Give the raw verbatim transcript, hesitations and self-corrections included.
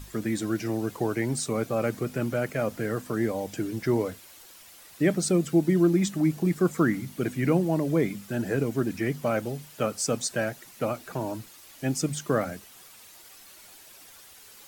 for these original recordings, so I thought I'd put them back out there for you all to enjoy. The episodes will be released weekly for free, but if you don't want to wait, then head over to jake bible dot substack dot com and subscribe.